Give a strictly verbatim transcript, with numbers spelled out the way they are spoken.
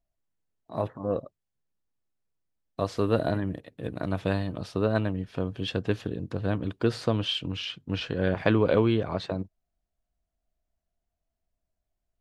اصل اصل ده انمي. انا فاهم، اصل ده انمي فمش هتفرق، انت فاهم القصة مش مش مش حلوة قوي عشان.